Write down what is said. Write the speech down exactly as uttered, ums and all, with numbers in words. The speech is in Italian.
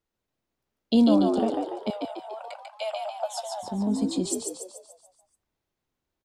Inoltre è un appassionato musicista.